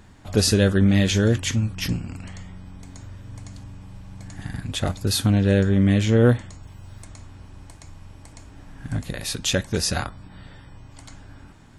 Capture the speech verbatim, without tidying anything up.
this at every measure, and chop this one at every measure. Okay, so check this out.